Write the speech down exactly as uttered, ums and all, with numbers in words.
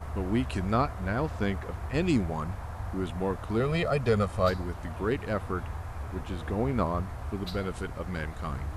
but we cannot now think of anyone who is more clearly identified with the great effort which is going on for the benefit of mankind.